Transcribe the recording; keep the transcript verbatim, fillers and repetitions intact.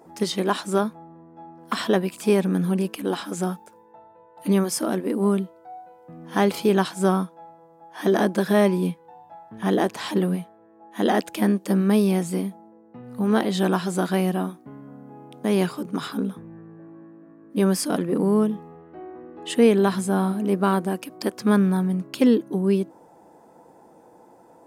تجي لحظة أحلى بكتير من هوليك اللحظات. اليوم السؤال بيقول: هل في لحظة هالقد غالية، هالقد حلوة، هالقد كانت مميزة وما إجا لحظة غيرها لياخد محلها؟ اليوم السؤال بيقول: شو هي اللحظة اللي بعدك بتتمنى من كل قويت